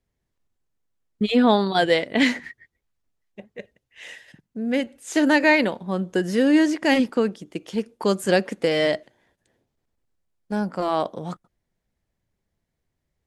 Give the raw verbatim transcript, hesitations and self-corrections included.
にほんまで。めっちゃ長いの。ほんと、じゅうよじかん飛行機って結構辛くて、なんか、わ